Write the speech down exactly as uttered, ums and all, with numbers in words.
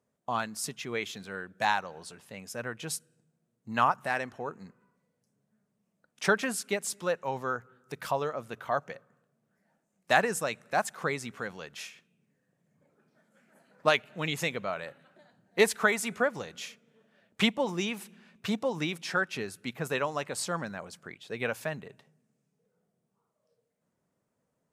on situations or battles or things that are just not that important. Churches get split over the color of the carpet. That is like, that's crazy privilege. Like, when you think about it. It's crazy privilege. People leave, people leave churches because they don't like a sermon that was preached. They get offended.